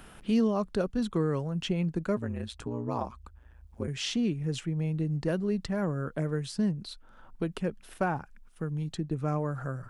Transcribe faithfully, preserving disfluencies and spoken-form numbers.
He locked up his girl and chained the governess to a rock, where she has remained in deadly terror ever since, but kept fat for me to devour her.